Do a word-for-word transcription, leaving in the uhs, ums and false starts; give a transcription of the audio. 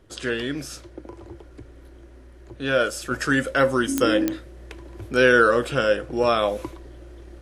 James? Yes, retrieve everything. There, okay, wow.